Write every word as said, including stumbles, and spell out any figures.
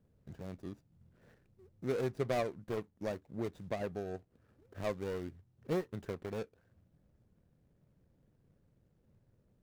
twenties. It's about the, like which Bible, how they it, interpret it.